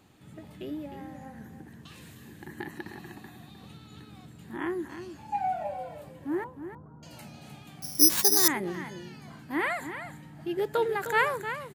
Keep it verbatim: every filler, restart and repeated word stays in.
Sophia. Ha? Ha? Ano naman? Ha? Igutom na ka?